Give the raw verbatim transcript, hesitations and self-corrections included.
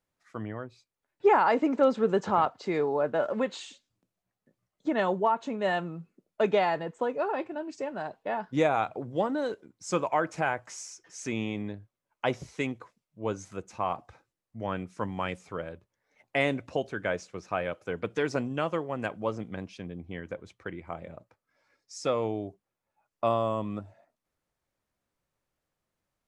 from yours? Yeah, I think those were the top okay. two, the, which, you know, watching them again, it's like, oh, I can understand that. Yeah. Yeah. One of, so the Artax scene, I think, was the top one from my thread. And Poltergeist was high up there. But there's another one that wasn't mentioned in here that was pretty high up. So, um,